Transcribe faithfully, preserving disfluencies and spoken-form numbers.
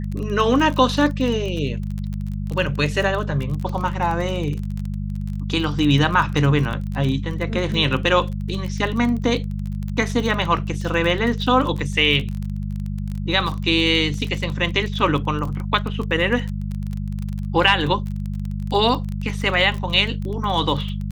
No una cosa que... Bueno, puede ser algo también un poco más grave que los divida más, pero bueno, ahí tendría que definirlo. Pero inicialmente, ¿qué sería mejor? ¿Que se revele el sol o que se... digamos que sí, que se enfrente él solo con los otros cuatro superhéroes por algo, o que se vayan con él uno o dos?